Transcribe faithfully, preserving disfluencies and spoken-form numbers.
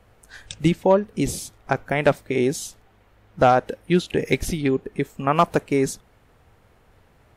Default is a kind of case that used to execute if none of the case